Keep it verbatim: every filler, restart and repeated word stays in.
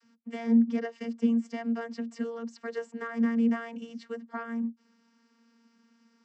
Then get a fifteen stem bunch of tulips for just nine ninety-nine each with Prime.